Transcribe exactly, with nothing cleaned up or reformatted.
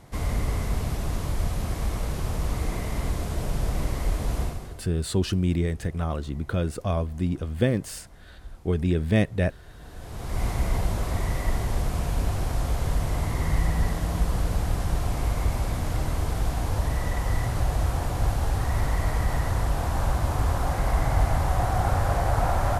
to social media and technology because of the events or the event that